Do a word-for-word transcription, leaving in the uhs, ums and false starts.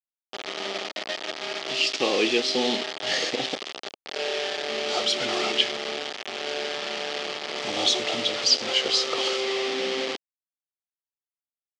Hoje eu sou um... I've been around you. Although sometimes it was delicious.